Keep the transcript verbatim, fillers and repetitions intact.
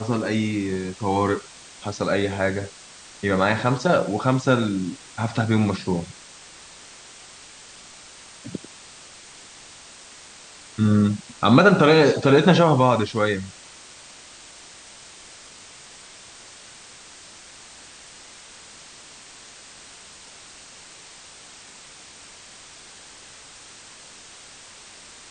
حصل اي طوارئ، حصل اي حاجه، يبقى معايا خمسه وخمسه ال- هفتح بيهم مشروع. امم عامه طريقة طريقتنا شبه بعض شويه.